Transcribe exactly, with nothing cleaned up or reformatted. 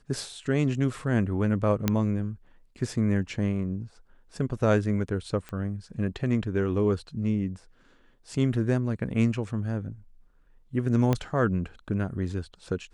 this strange new friend who went about among them, kissing their chains, sympathizing with their sufferings, and attending to their lowest needs, seemed to them like an angel from heaven. Even the most hardened could not resist such